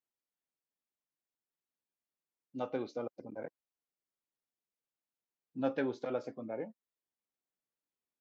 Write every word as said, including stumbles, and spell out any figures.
¿No te gustó la secundaria? ¿No te gustó la secundaria?